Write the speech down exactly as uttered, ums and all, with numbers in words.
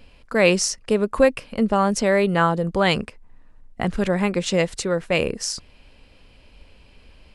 Grace gave a quick, involuntary nod and blink, and put her handkerchief to her face.